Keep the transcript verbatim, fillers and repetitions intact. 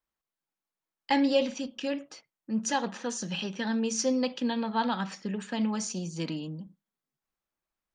Am yal tikkelt, nettaɣ-d taṣebḥit iɣmisen akken ad nḍall ɣef tlufa n wass yezrin.